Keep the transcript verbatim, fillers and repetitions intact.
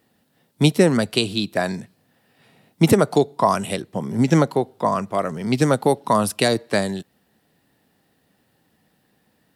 Miten mä kehitän, miten mä kokkaan helpommin, miten mä kokkaan paremmin, miten mä kokkaan käyttäen